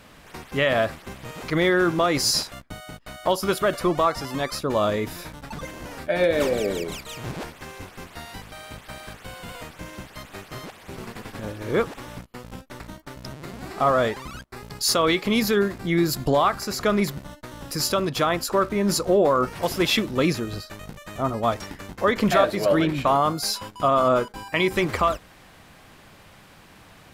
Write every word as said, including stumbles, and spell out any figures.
Yeah. Come here, mice. Also, this red toolbox is an extra life. Hey! Yep. Alright. So you can either use blocks to stun these to stun the giant scorpions, or also they shoot lasers. I don't know why. Or you can drop As these well green bombs. Uh anything cut